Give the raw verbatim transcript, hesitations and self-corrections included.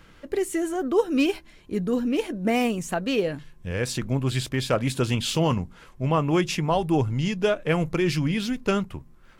Você precisa dormir e dormir bem, sabia? É, segundo os especialistas em sono, uma noite mal dormida é um prejuízo e tanto.